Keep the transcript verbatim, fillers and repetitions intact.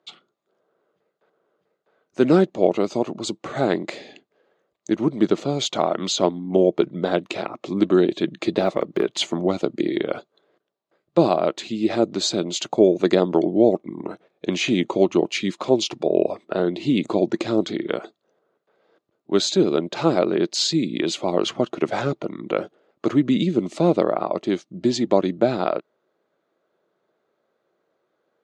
The night porter thought it was a prank. It wouldn't be the first time some morbid madcap liberated cadaver bits from Weatherby. But he had the sense to call the Gambrel warden, and she called your chief constable, and he called the county. We're still entirely at sea as far as what could have happened, but we'd be even further out if Busybody Bad